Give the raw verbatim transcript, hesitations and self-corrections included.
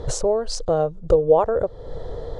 The source of the water of